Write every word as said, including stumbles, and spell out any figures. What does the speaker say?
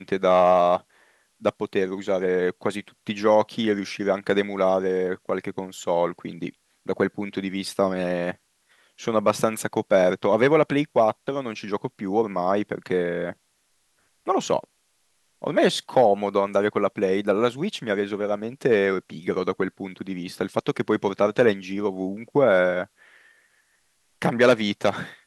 da, da poter usare quasi tutti i giochi e riuscire anche ad emulare qualche console, quindi da quel punto di vista me- sono abbastanza coperto. Avevo la Play quattro, non ci gioco più ormai perché, non lo so, ormai è scomodo andare con la Play. Dalla Switch mi ha reso veramente pigro da quel punto di vista. Il fatto che puoi portartela in giro ovunque eh, cambia la vita.